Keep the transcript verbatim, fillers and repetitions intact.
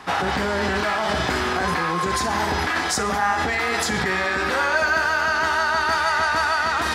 The girl love and all the time, so happy together.